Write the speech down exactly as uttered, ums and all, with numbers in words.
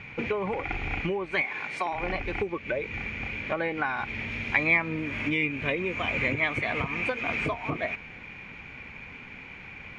cơ hội mua rẻ so với lại cái khu vực đấy. Cho nên là anh em nhìn thấy như vậy thì anh em sẽ nắm rất là rõ đấy.